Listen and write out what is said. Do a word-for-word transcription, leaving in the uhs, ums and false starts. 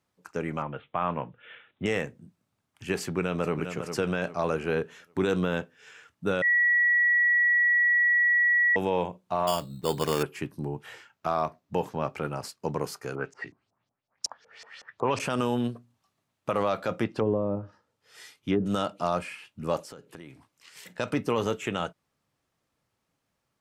který máme s Pánom. Nie, že si budeme robiť, čo chceme, ale že budeme slovo a dobrorečiť mu. A Boh má pre nás obrovské veci. Kološanům prvá kapitola jedna až dvacet tři. Kapitola začíná